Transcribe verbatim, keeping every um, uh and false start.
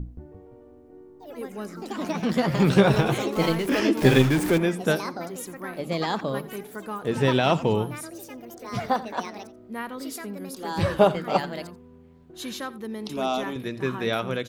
¿Te rindes con esta? ¿Te rindes con esta? Es el ajo. Es el ajo. Natalie's fingers. Claro, dientes de ajo. Claro, dientes de ajo.